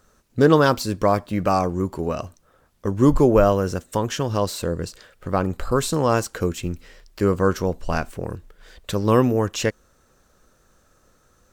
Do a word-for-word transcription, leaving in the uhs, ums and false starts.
Middle Maps is brought to you by Aruka Well. Aruka Well is a functional health service providing personalized coaching through a virtual platform. To learn more, check